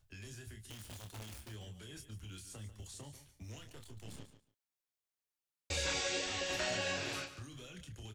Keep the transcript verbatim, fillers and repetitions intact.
Les effectifs sont en effet en baisse de plus de cinq pour cent, moins quatre pour cent. Global qui pourrait